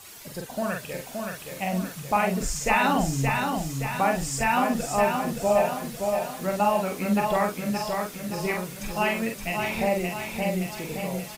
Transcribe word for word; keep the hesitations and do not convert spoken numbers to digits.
It's a corner kick, corner kick. And by the sound, sound, by the sound of the ball, Ronaldo in the dark, in the dark, is able to time it and head it, head it to the goal.